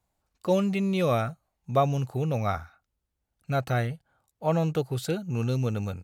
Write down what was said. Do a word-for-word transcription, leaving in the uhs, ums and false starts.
कौंडिन्यया बामुनखौ नङा, नाथाय अनन्तखौसो नुनो मोनोमोन।